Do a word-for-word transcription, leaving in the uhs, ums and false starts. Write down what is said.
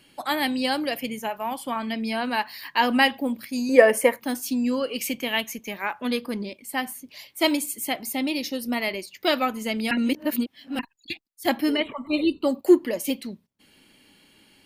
Un ami homme lui a fait des avances, ou un ami homme a, a mal compris euh, certains signaux, et cetera, et cetera. On les connaît. Ça, ça met, ça, ça met les choses mal à l'aise. Tu peux avoir des amis hommes, mais ça peut mettre en péril ton couple, c'est tout.